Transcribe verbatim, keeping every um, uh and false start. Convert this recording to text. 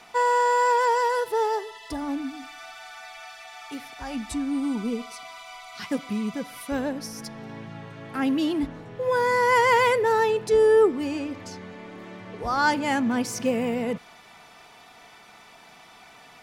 ever done. If I do it, I'll be the first. I mean, when I do it, why am I scared?